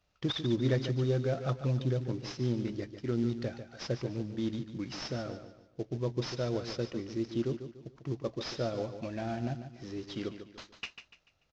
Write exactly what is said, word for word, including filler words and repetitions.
Tusuubira Kibuyaga akuntira ku misinde gya kilomita asatu mu bbiri buli ssaawa okuva ku ssaawa ssatu ez'ekiro okutuuka ku ssaawa munaana ez'ekiro.